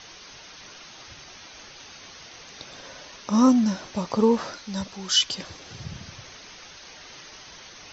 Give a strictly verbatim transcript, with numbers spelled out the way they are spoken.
анна покров на пушке